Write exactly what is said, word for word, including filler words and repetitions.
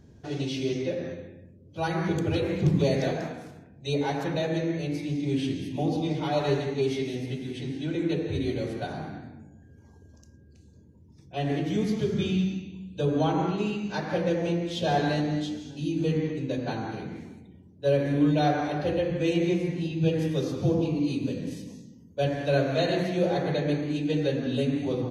initiative trying to bring together the academic institutions, mostly higher education institutions, during that period of time. And it used to be the only academic challenge event in the country. There are, you will have attended various events for sporting events, but there are very few academic events that link with